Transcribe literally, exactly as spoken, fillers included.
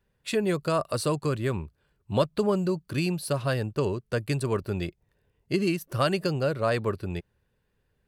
Injection యొక్క అసౌకర్యం మత్తుమందు cream సహాయంతో తగ్గించబడుతుంది, ఇది స్థానికంగా రాయబడుతుంది.